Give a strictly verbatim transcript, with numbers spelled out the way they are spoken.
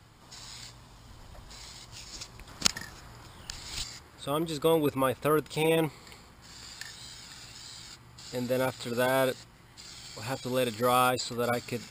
So I'm just going with my third can, and then after that I'll have to let it dry so that I could